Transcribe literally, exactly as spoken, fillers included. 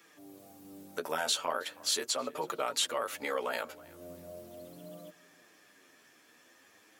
The glass heart sits on the polka dot scarf near a lamp.